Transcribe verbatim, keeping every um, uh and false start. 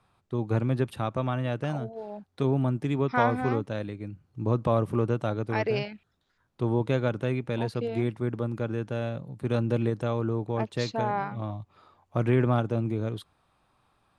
तो घर में जब छापा मारने जाता है ना, ओ। तो वो मंत्री बहुत हाँ पावरफुल हाँ। होता है, लेकिन बहुत पावरफुल होता है, ताकतवर होता अरे। है। तो वो क्या करता है कि पहले सब ओके। गेट वेट बंद कर देता है, फिर अंदर लेता है वो लोगों को और चेक अच्छा। कर, हाँ, और रेड मारता है उनके घर।